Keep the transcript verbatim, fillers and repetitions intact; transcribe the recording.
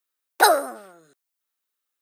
Boom!